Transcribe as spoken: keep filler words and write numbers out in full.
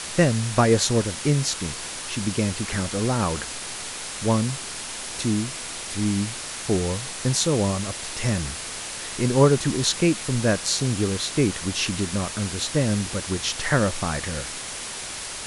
Then, by a sort of instinct, she began to count aloud. One, two, three, four, and so on up to ten, in order to escape from that singular state which she did not understand, but which terrified her.